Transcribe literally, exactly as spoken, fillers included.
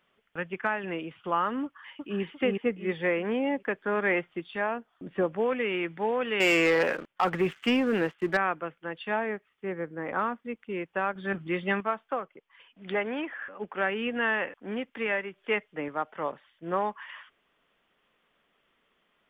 радикальный ислам и все те движения, которые сейчас все более и более агрессивно себя обозначают в Северной Африке и также в Ближнем Востоке. Для них Украина не приоритетный вопрос, но